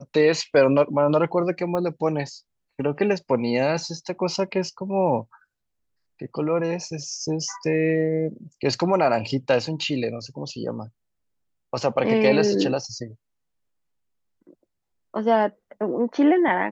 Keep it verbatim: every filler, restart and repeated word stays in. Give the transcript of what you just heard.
test, pero no, bueno, no recuerdo qué más le pones. Creo que les ponías esta cosa que es como, ¿qué color es? Es este, que es como naranjita, es un chile, no sé cómo se llama. O sea, para que queden las El, chelas así. o sea, un chile naranja.